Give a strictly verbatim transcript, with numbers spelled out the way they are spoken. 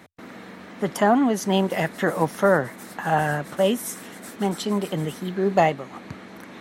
The town was named after Ophir, a place mentioned in the Hebrew Bible.